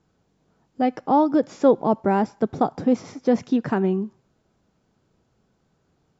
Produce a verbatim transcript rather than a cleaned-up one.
like all good soap operas the plot twists just keep coming